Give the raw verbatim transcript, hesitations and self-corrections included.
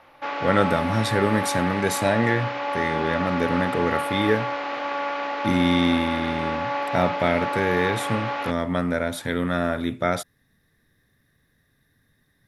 Bueno, te vamos a hacer un examen de sangre, te voy a mandar una ecografía y aparte de eso, te voy a mandar a hacer una lipasa.